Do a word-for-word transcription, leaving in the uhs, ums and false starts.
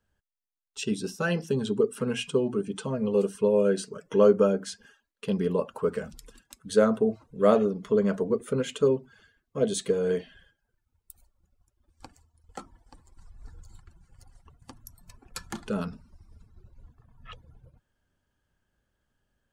Achieves the same thing as a whip finish tool, but if you're tying a lot of flies, like glow bugs, it can be a lot quicker. For example, rather than pulling up a whip finish tool, I just go done.